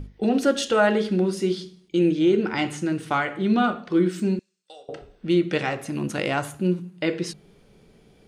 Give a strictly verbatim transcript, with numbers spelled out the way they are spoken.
Umsatzsteuerlich muss ich in jedem einzelnen Fall immer prüfen, ob, wie bereits in unserer ersten Episode